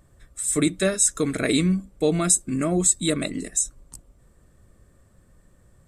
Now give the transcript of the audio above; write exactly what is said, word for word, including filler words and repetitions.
Fruites com raïm, pomes, nous i ametlles.